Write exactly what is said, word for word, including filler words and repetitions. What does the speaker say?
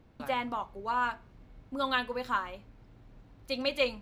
แจนบอกกูว่ามึงเอางานกูไปขายจริงไม่จริง